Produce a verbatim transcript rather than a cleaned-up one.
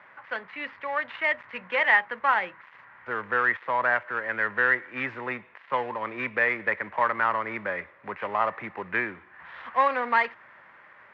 on two storage sheds to get at the bikes. They're very sought after, and they're very easily sold on eBay. They can part them out on eBay, which a lot of people do. Owner Mike